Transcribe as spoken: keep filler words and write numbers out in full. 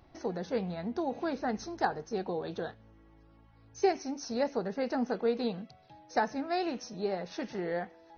所得税年度汇算清缴的结果为准。现行企业所得税政策规定，小型微利企业是指